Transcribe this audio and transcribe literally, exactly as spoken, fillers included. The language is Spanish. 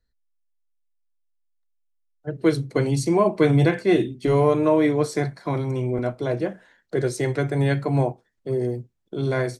Ay, pues buenísimo, pues mira que yo no vivo cerca de ninguna playa, pero siempre he tenido como eh, la,